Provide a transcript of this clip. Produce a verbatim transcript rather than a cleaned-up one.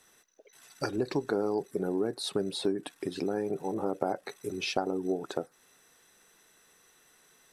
A little girl in a red swimsuit is laying on her back in shallow water.